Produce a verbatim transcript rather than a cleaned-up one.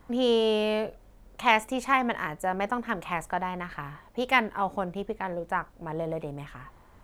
ทีแคสที่ใช่มันอาจจะไม่ต้องทำแคสก็ได้นะคะพี่กันเอาคนที่พี่กันรู้จักมาเล่นเลยดีไหมคะ